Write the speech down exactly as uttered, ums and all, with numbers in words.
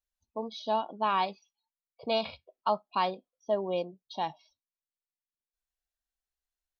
bownsio, ddaeth, cnicht, alpau, thywyn, chyff.